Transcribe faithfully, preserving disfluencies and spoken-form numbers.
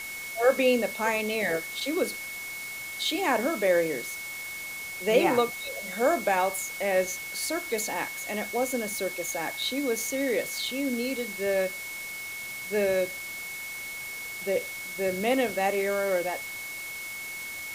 her being the pioneer, she was she had her barriers. They Yeah. looked at her bouts as circus acts, and it wasn't a circus act. She was serious. She needed the the the the men of that era or that